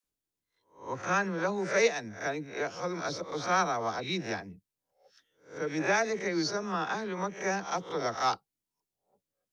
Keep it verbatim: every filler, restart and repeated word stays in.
وكان له فيئا، كان يأخذهم أسارى وعبيد يعني، فبذلك يسمى أهل مكة الطلقاء.